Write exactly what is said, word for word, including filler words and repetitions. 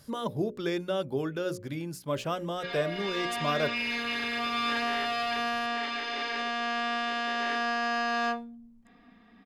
માં hoop લેનના Golders green સ્મશાનમાં તેમનું એક સ્મારક.